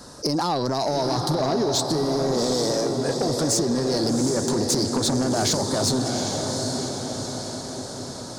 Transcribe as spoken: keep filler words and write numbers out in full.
en aura av att vara just eh, offensiv när det gäller miljöpolitik och sådana där saker. Alltså,